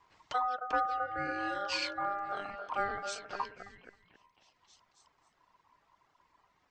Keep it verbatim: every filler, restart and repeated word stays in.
Понимаешь,